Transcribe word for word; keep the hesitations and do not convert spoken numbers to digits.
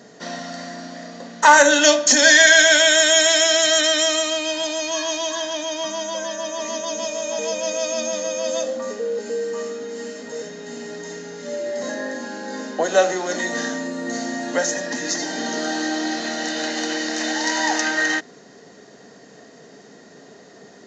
I look to you. We love you, Whitney. Rest in peace.